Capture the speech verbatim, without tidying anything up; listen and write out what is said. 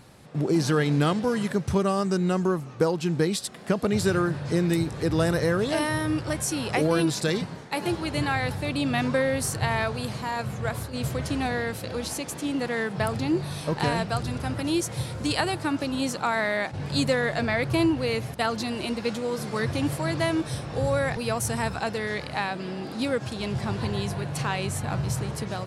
Is there a number you can put on the number of Belgian-based companies that are in the Atlanta area? Um, let's see. I or think, in the state? I think within our thirty members, uh, we have roughly fourteen or, or sixteen that are Belgian, okay. uh, Belgian companies. The other companies are either American with Belgian individuals working for them, or we also have other um, European companies with ties, obviously, to Belgium.